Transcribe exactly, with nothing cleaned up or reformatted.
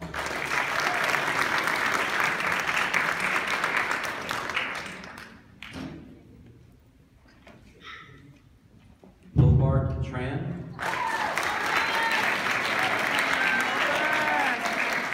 Lobart Tran.